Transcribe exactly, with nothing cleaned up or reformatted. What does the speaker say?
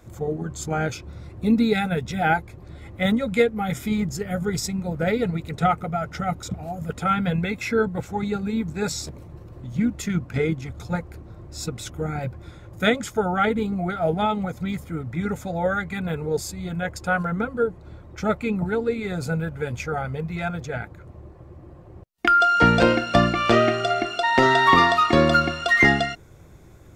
forward slash Indiana Jack, and you'll get my feeds every single day, and we can talk about trucks all the time. And make sure before you leave this YouTube page, you click subscribe. Thanks for riding along with me through beautiful Oregon, and we'll see you next time. Remember, trucking really is an adventure. I'm Indiana Jack.